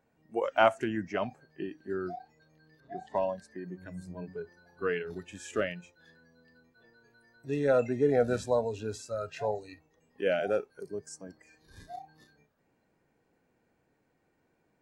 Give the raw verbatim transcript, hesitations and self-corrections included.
what, after you jump, it, your your falling speed becomes a little bit greater, which is strange. The uh, beginning of this level is just uh, trolly. Yeah, that it looks like.